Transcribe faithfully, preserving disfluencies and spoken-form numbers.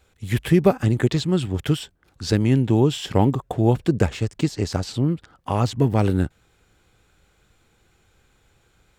یُتھُے بہٕ انہِ گٔٹس منٛز ووتھُس زمیٖن دوز سرٛۄنگ، خوف تہٕ دہشت کس احساسس منٛز آس بہٕ ولنہٕ۔